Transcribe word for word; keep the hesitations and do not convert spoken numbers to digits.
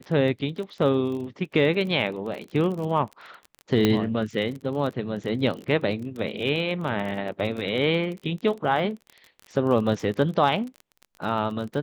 thuê kiến trúc sư thiết kế cái nhà của bạn trước, đúng không? Thì Đúng rồi. mình sẽ đúng rồi thì mình sẽ nhận cái bản vẽ mà bản vẽ kiến trúc đấy, xong rồi mình sẽ tính toán. Ờ, mình tính